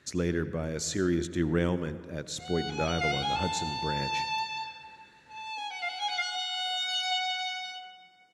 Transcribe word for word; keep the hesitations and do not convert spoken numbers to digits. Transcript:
later by a serious derailment at Spoit and Dival on the Hudson Branch.